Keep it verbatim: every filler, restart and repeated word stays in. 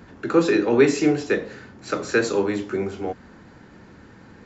Because it always seems that success always brings more.